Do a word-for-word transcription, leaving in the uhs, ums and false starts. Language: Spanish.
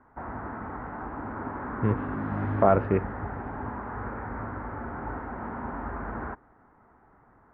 Mm, parce.